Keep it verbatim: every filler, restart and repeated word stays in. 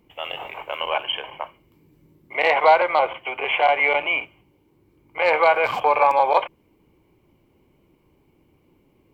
دانستیستان و بلوچستان. محور مسدود شریانی، محور خرم‌آباد